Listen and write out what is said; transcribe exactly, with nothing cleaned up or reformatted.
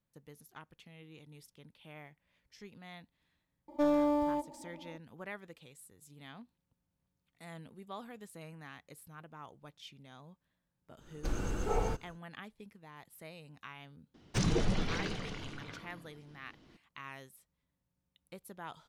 It's a business opportunity, a new skincare treatment, uh, plastic surgeon, whatever the case is, you know? And we've all heard the saying that it's not about what you know, but who. And when I think of that saying, I'm, I'm thinking, I'm translating that as it's about